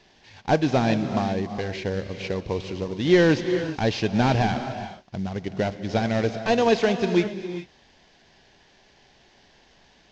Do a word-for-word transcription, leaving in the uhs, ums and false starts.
I've designed my fair share of show posters over the years. I should not have. I'm not a good graphic design artist. I know my strengths and weaknesses.